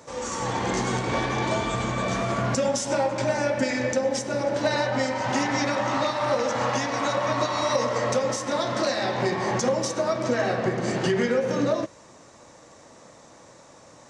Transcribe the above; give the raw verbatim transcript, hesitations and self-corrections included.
Don't stop clapping, don't stop clapping, give it up for Lord, give it up for Lord. Don't stop clapping, don't stop clapping, give it up for Lord.